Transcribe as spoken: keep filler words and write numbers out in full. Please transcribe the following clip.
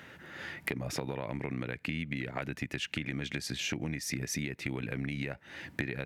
كما صدر أمر ملكي بإعادة تشكيل مجلس الشؤون السياسية والأمنية برئاسة